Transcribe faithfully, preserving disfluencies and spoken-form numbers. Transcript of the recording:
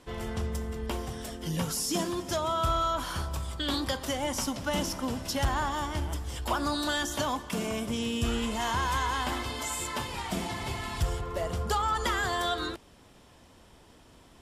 Lo siento, nunca te supe escuchar cuando más lo querías. Perdón.